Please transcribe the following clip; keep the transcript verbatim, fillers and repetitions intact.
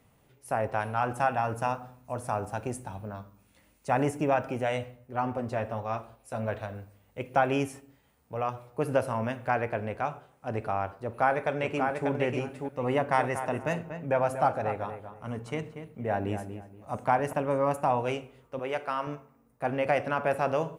सहायता, NALSA, DALSA और salsa की स्थापना। चालीस की बात की जाए, ग्राम पंचायतों का संगठन। इकतालीस बोला कुछ दशाओं में कार्य करने का अधिकार। जब कार्य करने की छूट दे दी तो भैया कार्यस्थल पे व्यवस्था करेगा, अनुच्छेद बयालीस। अब कार्यस्थल पर व्यवस्था हो गई तो भैया काम करने का इतना पैसा दो